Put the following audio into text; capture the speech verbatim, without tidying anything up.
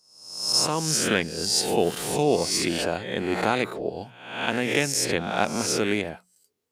Some slingers fought for Caesar in the Gallic War and against him at Massalia.